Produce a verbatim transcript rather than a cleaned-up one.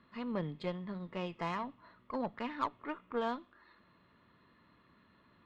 thấy mình trên thân cây táo có một cái hốc rất lớn.